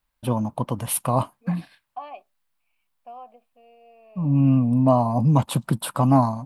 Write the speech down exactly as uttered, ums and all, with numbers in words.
上のことですか？はい。そうです。うん、まあ、マチュピチュかな。